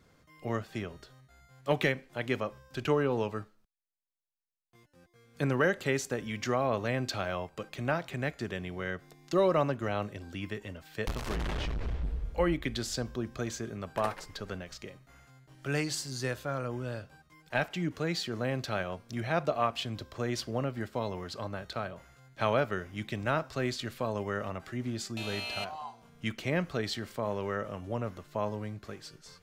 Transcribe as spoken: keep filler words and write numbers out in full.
or a field. Okay, I give up. Tutorial over. In the rare case that you draw a land tile but cannot connect it anywhere, throw it on the ground and leave it in a fit of rage. Or you could just simply place it in the box until the next game. Place the follower. After you place your land tile, you have the option to place one of your followers on that tile. However, you cannot place your follower on a previously laid tile. You can place your follower on one of the following places.